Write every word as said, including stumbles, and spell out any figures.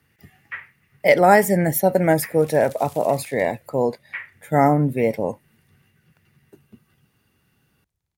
It lies in the southernmost quarter of Upper Austria, called Traunviertel.